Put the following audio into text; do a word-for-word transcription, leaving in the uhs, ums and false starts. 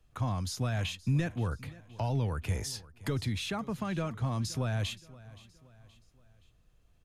com slash network, all lowercase. Go to shopify dot com slash